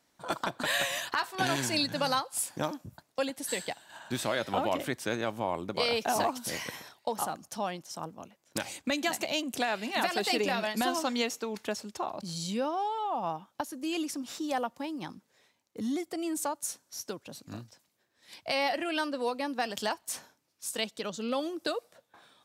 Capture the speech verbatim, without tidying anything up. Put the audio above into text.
Här får man också in lite balans ja. och lite styrka. Du sa ju att det var okay. valfritt, så jag valde bara. Exakt. Ja. Och sen tar det inte så allvarligt. Nej. Men ganska Nej. enkla övningar alltså, enkla övningar. Men som ger stort resultat. Ja, alltså det är liksom hela poängen. Liten insats, stort resultat. Mm. Eh, rullande vågen, väldigt lätt. Sträcker oss långt upp.